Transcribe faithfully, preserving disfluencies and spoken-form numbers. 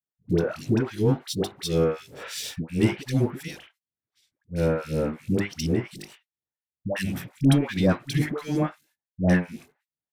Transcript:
de gewoon tot uh, negentig ongeveer, uh, negentien negentig. En toen ben ik aan teruggekomen en